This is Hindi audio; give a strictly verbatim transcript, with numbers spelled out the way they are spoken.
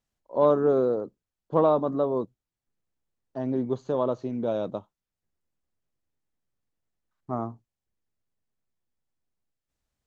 और थोड़ा मतलब एंग्री गुस्से वाला सीन भी आया था। हाँ।